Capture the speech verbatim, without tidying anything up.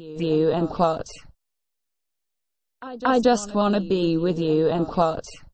you and quote. I just wanna be with you and quote.